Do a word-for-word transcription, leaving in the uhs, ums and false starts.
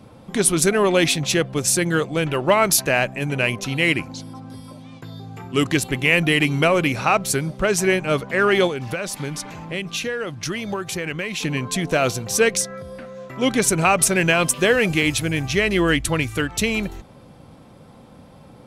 Lucas was in a relationship with singer Linda Ronstadt in the nineteen eighties. Lucas began dating Melody Hobson, president of Ariel Investments and chair of DreamWorks Animation, in two thousand six. Lucas and Hobson announced their engagement in January twenty thirteen